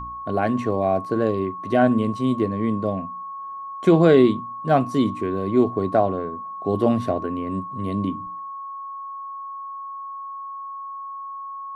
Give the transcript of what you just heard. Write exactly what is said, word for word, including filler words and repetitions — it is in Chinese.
呃篮球啊之类比较年轻一点的运动，就会让自己觉得又回到了国中小的年年龄。